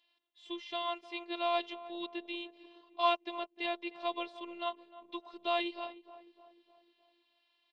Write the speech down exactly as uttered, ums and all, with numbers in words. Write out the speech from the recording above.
सुशांत सिंह राजपूत दी आत्महत्या दी खबर सुनना दुखदाई है।